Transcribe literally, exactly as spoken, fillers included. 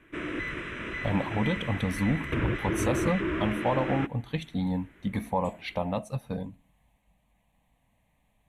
Ein Audit untersucht, ob Prozesse, Anforderungen und Richtlinien die geforderten Standards erfüllen.